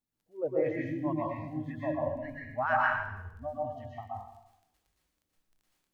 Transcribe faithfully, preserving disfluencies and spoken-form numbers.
desde mil novecentos e noventa e quatro, não nós te falamos.